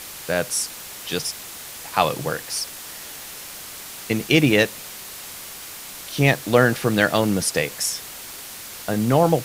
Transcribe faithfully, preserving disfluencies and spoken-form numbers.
That's just how it works. An idiot can't learn from their own mistakes. A normal